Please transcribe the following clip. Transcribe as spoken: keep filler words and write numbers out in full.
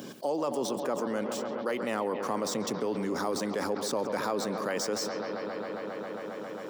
All levels of government right now are promising to build new housing to help solve the housing crisis.